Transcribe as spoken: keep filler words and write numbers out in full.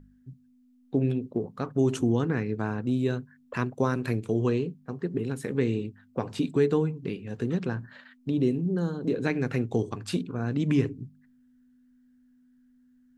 cung của các vua chúa này và đi uh, tham quan thành phố Huế. Xong tiếp đến là sẽ về Quảng Trị quê tôi để uh, thứ nhất là đi đến uh, địa danh là thành cổ Quảng Trị và đi biển.